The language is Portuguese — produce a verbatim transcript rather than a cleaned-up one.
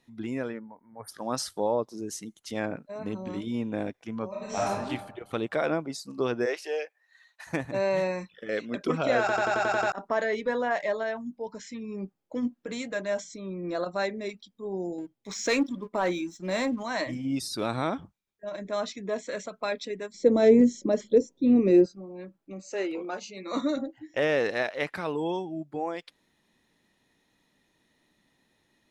neblina, ele mo- mostrou umas fotos assim que tinha Aham. neblina, clima Olha bastante só. frio. Eu falei, caramba, isso no Nordeste é, É, é é muito porque raro. a, a Paraíba ela, ela é um pouco assim comprida, né? Assim, ela vai meio que pro, pro centro do país, né? Não é? Isso, aham. Então, então acho que dessa, essa parte aí deve ser mais, mais fresquinho mesmo, né? Não sei, eu imagino. É, é, é calor, o bom é que